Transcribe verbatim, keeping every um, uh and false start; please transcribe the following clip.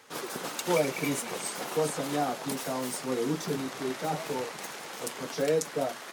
ko je Hristos? To sam ja pitao svoje učenike i tako od početka